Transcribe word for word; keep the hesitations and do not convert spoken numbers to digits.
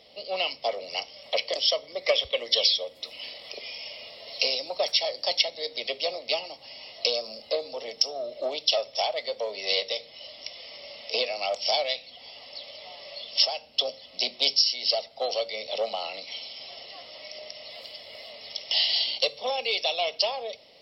Una per una, perché non so mica se quello già sotto. E mo cacciato le vite piano piano e, e morì giù un altare che voi vedete. Era un altare fatto di pezzi sarcofagi romani. E poi dall'altare